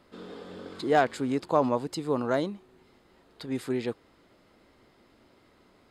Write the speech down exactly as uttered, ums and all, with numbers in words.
yacu yitwa Umubavu T V Online tubifurije